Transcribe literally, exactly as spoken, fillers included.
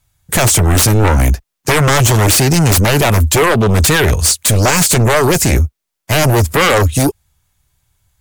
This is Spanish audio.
Customers in mind. Their modular seating is made out of durable materials to last and grow with you. And with Burrow, you